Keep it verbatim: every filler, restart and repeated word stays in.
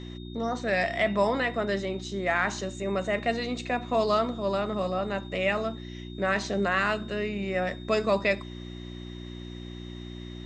Nossa, é bom, né, quando a gente acha, assim, uma série que a gente fica rolando, rolando, rolando na tela, não acha nada e põe qualquer